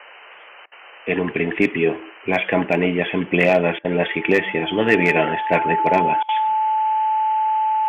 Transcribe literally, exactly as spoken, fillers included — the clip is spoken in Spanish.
En un principio, las campanillas empleadas en las iglesias no debieran estar decoradas.